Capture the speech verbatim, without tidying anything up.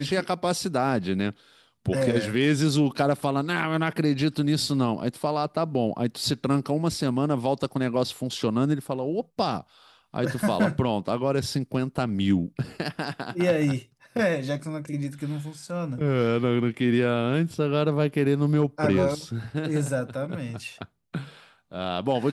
Tem a capacidade, né? Porque é. às vezes o cara fala, não, eu não acredito nisso não. Aí tu fala, ah, tá bom. Aí tu se tranca uma semana, volta com o negócio funcionando, ele fala, opa! Aí tu fala, pronto, agora é cinquenta mil. E aí? É, já que você não acredita que não funciona. É, não, não queria antes, agora vai querer no meu preço. Agora, exatamente. Ah, bom, vou